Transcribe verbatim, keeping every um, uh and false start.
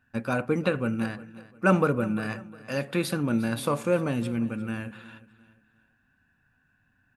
Carpenter बनना है, plumber बनना है, इलेक्ट्रिशियन बनना है, सॉफ्टवेयर मैनेजमेंट बनना है।